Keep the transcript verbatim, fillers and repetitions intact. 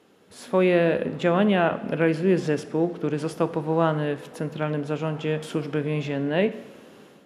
Swoje działania realizuje zespół, który został powołany w Centralnym Zarządzie Służby Więziennej.